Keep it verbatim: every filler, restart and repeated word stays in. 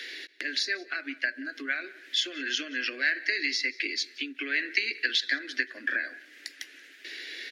El seu hàbitat natural són les zones obertes i seques, incloent-hi els camps de conreu.